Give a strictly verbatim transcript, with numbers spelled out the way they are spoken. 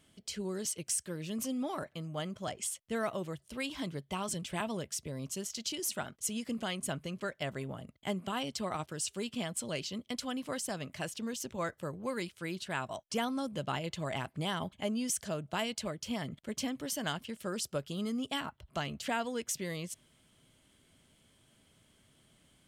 Tours, excursions, and more in one place. There are over three hundred thousand travel experiences to choose from, so you can find something for everyone. And Viator offers free cancellation and twenty-four seven customer support for worry-free travel. Download the Viator app now and use code Viator ten for ten percent off your first booking in the app. Find travel experience.